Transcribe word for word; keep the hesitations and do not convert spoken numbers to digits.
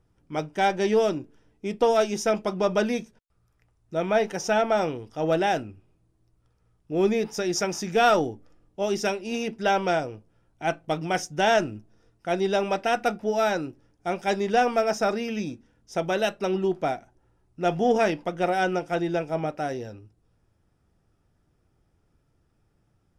Magkagayon, ito ay isang pagbabalik na may kasamang kawalan. Ngunit sa isang sigaw o isang ihip lamang at pagmasdan, kanilang matatagpuan ang kanilang mga sarili sa balat ng lupa na buhay pagkaraan ng kanilang kamatayan.